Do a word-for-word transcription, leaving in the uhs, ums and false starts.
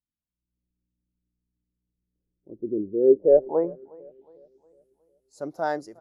Once again, very carefully. Sometimes if